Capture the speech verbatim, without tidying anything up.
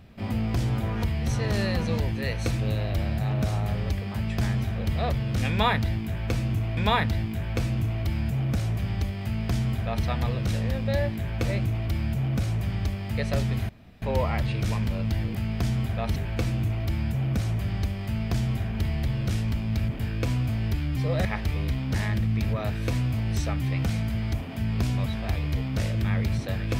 This is all this, but uh, look at my transfer. Oh, never mind. Never mind. Last time I looked at it, but hey. I guess that was before I actually won the last time. So I'm happy and be worth something. Most valuable player, Mari Sernic.